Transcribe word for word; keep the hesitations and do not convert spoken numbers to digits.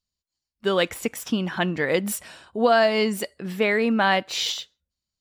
the like sixteen hundreds was very much